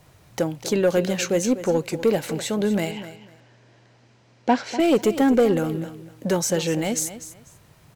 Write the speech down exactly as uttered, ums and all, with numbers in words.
donc il l'aurait bien choisi pour occuper la fonction de maire. Parfait était un bel homme. Dans sa jeunesse,